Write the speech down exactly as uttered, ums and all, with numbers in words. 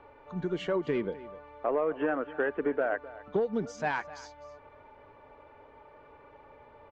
Welcome to the show, David. Hello, Jim. It's great to be back. Goldman Sachs